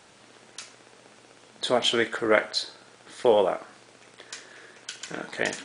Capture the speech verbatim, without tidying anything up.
to actually correct for that. Okay,